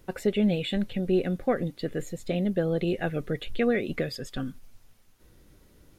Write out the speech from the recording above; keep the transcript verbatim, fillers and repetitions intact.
Oxygenation can be important to the sustainability of a particular ecosystem.